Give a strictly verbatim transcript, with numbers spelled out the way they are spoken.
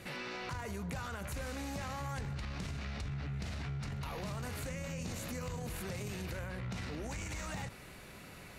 Are you gonna turn me on? I wanna taste your flavor. Will you let